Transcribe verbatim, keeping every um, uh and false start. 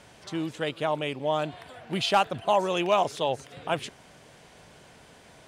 two, Trey Kell made one. We shot the ball really well, so I'm sure.